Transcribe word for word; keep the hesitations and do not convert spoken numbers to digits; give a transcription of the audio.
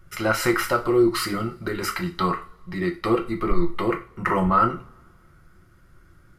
Es la sexta producción del escritor, director y productor Roman